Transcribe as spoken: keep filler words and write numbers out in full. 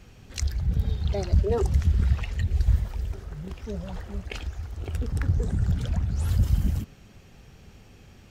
ได้แล้วพี่น้อง